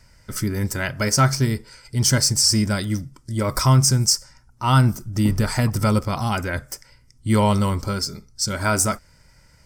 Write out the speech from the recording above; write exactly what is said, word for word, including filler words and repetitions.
through the internet. But it's actually interesting to see that you your accountants and the, the head developer at Adept, you all know in person. So it has that